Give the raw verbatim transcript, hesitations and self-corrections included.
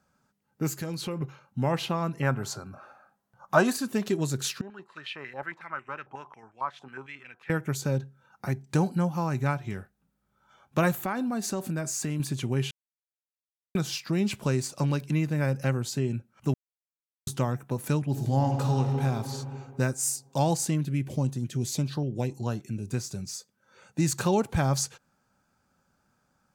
This comes from Marshawn Anderson. I used to think it was extremely cliche every time I read a book or watched a movie and a character said, "I don't know how I got here." But I find myself in that same situation. In a strange place unlike anything I had ever seen. The was dark but filled with long colored paths that all seemed to be pointing to a central white light in the distance. These colored paths